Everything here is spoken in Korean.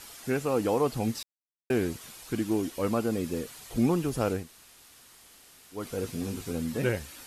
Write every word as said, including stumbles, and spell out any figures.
그래서 여러 정치를 그리고 얼마 전에 이제 공론조사를 오월 달에 공론조사를 했는데 네.